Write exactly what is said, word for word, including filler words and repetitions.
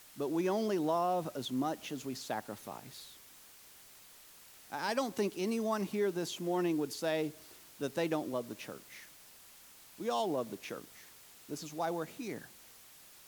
but we only love as much as we sacrifice. I don't think anyone here this morning would say that they don't love the church. We all love the church. This is why we're here.